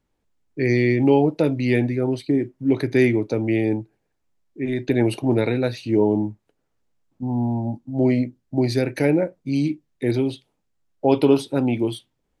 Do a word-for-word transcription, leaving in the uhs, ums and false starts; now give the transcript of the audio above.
Eh, no, también, digamos que lo que te digo, también eh, tenemos como una relación mm, muy, muy cercana y esos otros amigos